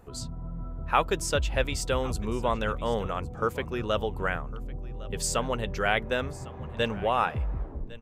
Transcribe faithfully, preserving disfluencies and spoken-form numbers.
How could such heavy stones move on their own on perfectly level ground? If someone had dragged them, then why?